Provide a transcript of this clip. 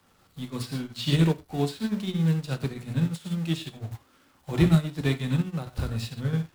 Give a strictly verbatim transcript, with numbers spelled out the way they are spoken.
이것을 지혜롭고 슬기 있는 자들에게는 숨기시고 어린아이들에게는 나타내심을